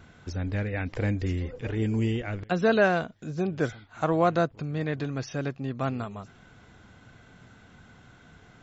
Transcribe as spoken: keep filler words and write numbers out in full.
Zander est en train de renouer avec Azala Zinder Harwadat Menedel Masalet Niban Naman